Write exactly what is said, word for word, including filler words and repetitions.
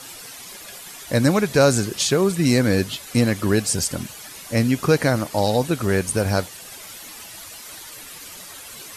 And then what it does is it shows the image in a grid system. And you click on all the grids that have